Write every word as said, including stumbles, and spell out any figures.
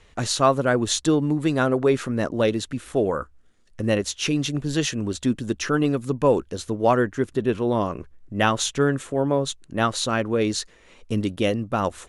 I saw that I was still moving on away from that light as before, and that its changing position was due to the turning of the boat as the water drifted it along, now stern foremost, now sideways, and again bow